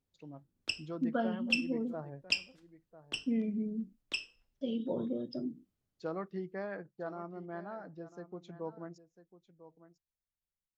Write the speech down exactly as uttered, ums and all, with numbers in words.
Customer जो दिखता है वही बिकता है। हम्म सही बोल रहे हो तुम। चलो ठीक है, क्या नाम है, मैं ना जैसे कुछ डॉक्यूमेंट्स जैसे कुछ डॉक्यूमेंट्स